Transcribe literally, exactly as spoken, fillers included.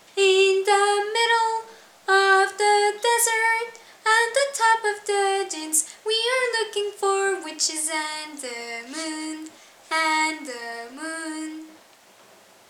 In the middle of the desert, at the top of the dunes, we are looking for witches and the moon, and the moon.